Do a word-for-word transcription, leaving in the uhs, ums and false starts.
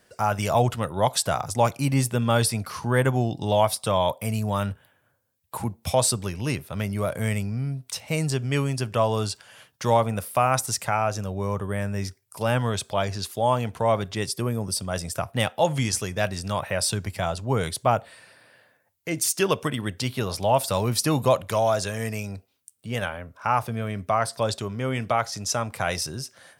are the ultimate rock stars. Like, it is the most incredible lifestyle anyone could possibly live. I mean, you are earning tens of millions of dollars, driving the fastest cars in the world around these glamorous places, flying in private jets, doing all this amazing stuff. Now, obviously, that is not how supercars works, but it's still a pretty ridiculous lifestyle. We've still got guys earning, you know, half a million bucks, close to a million bucks in some cases,